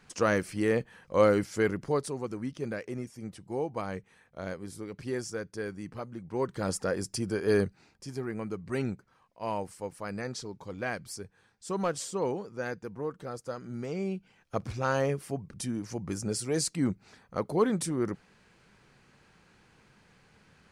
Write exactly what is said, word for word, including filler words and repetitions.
strife here. Or if uh, reports over the weekend are anything to go by, uh, it appears that uh, the public broadcaster is teeter, uh, teetering on the brink of uh, financial collapse. So much so that the broadcaster may apply for to for business rescue. According to